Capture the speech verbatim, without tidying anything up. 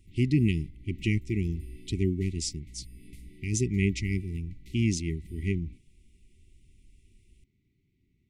He did not object at all to their reticence, as it made traveling easier for him.